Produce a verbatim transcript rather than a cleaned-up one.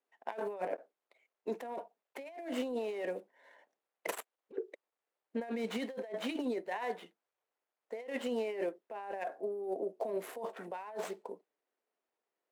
Agora, então, ter o dinheiro na medida da dignidade, ter o dinheiro para o, o conforto básico,